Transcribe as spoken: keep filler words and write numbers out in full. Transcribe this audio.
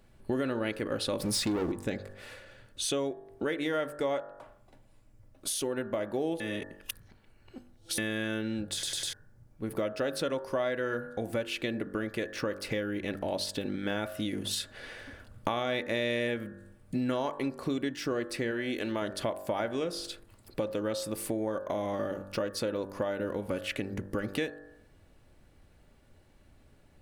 we're going to rank it ourselves and see what we think. So right here I've got sorted by goals, and we've got Draisaitl, Kreider, Ovechkin, DeBrincat, Troy Terry, and Austin Matthews. I have not included Troy Terry in my top five list, but the rest of the four are Draisaitl, Kreider, Ovechkin, DeBrincat.